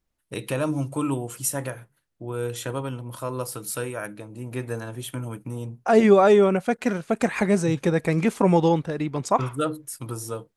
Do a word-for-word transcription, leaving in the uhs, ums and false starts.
كلامهم كله فيه سجع. والشباب اللي مخلص الصيع الجامدين جدا، انا مفيش منهم اتنين. ايوه ايوه، انا فاكر فاكر حاجه زي كده، كان جه في رمضان تقريبا، صح؟ بالظبط بالظبط.